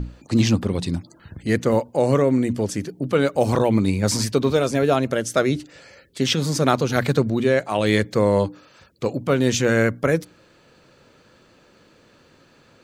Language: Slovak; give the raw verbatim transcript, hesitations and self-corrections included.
knižnú prvotinu? Je to ohromný pocit, úplne ohromný. Ja som si to doteraz nevedel ani predstaviť. Tešil som sa na to, že aké to bude, ale je to, to úplne, že pred